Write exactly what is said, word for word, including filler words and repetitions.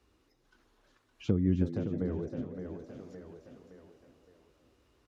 So you just have to bear with me.